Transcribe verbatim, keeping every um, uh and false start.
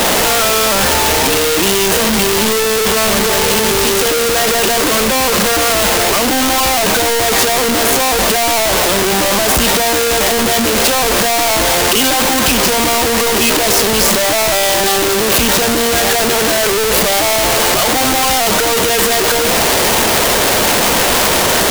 Mambo